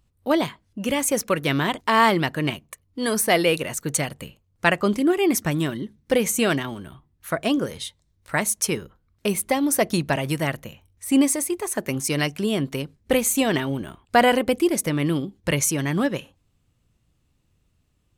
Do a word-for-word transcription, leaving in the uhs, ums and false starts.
Hola, gracias por llamar a Alma Connect. Nos alegra escucharte. Para continuar en español, presiona uno. For English, press two. Estamos aquí para ayudarte. Si necesitas atención al cliente, presiona uno. Para repetir este menú, presiona nueve.